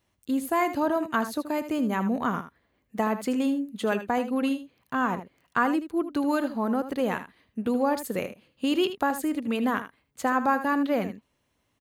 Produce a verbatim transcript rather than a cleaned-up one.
ᱤᱥᱟᱹᱭ ᱫᱷᱚᱨᱚᱢ ᱟᱥᱳᱠᱟᱭᱛᱮ ᱧᱟᱢᱚᱜᱼᱟ ᱫᱟᱨᱡᱤᱞᱤᱝ, ᱡᱚᱞᱯᱟᱭᱜᱩᱲᱤ ᱟᱨ ᱟᱞᱤᱯᱩᱨᱫᱩᱣᱟᱹᱨ ᱦᱚᱱᱚᱛ ᱨᱮᱭᱟᱜ ᱰᱩᱣᱟᱹᱨᱥ ᱨᱮ ᱦᱤᱨᱤᱡ ᱯᱟᱹᱥᱤᱨ ᱢᱮᱱᱟᱜ ᱪᱟ ᱵᱟᱜᱟᱱ ᱨᱮᱱ